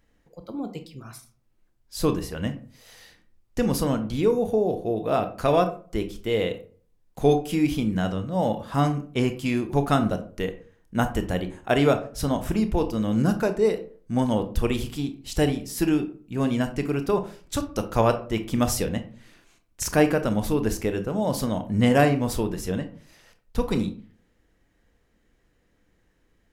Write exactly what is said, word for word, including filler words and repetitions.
こともできます。そうですよね。でもその利用方法が変わってきて、高級品などの半永久保管だってなってたり、あるいはそのフリーポートの中で物を取引したりするようになってくると、ちょっと変わってきますよね。使い方もそうですけれども、その狙いもそうですよね。特に